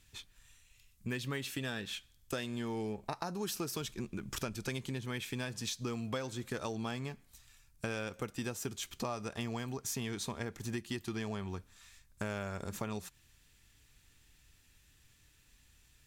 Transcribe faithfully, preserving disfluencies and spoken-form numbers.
Nas meias finais tenho... Há, há duas seleções que... Portanto, eu tenho aqui nas meias finais isto da Bélgica-Alemanha, a partida a ser disputada em Wembley. Sim, eu sou, a partir daqui é tudo em Wembley. Uh, a Final